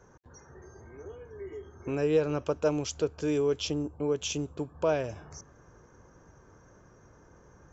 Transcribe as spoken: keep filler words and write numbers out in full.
наверное потому что ты очень очень тупая